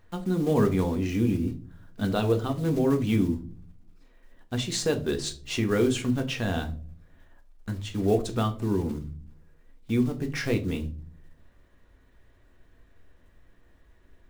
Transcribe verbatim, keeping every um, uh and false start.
Have no more of your Julie, and I will have no more of you." As she said this, she rose from her chair, and she walked about the room. "You have betrayed me."